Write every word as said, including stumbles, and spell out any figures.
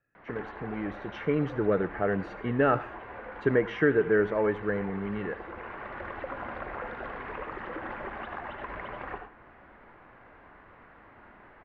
Instruments can we use to change the weather patterns enough to make sure that there's always rain when we need it?